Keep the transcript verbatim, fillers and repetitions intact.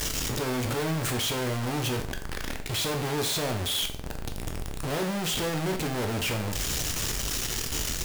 they were going for sale in Egypt, he said to his sons, "Why do you stand looking at each other?